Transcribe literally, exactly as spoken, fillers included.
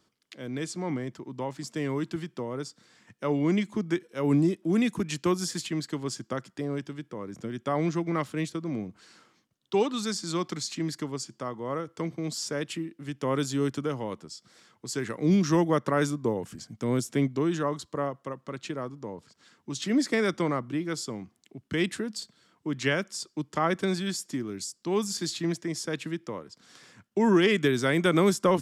É, nesse momento, o Dolphins tem oito vitórias. É o único de, é o uni, único de todos esses times que eu vou citar que tem oito vitórias. Então, ele está um jogo na frente de todo mundo. Todos esses outros times que eu vou citar agora estão com sete vitórias e oito derrotas. Ou seja, um jogo atrás do Dolphins. Então, eles têm dois jogos para tirar do Dolphins. Os times que ainda estão na briga são o Patriots, o Jets, o Titans e o Steelers. Todos esses times têm sete vitórias. O Raiders ainda não está